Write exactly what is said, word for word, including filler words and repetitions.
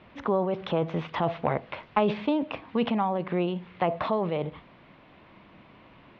School with kids is tough work. I think we can all agree that COVID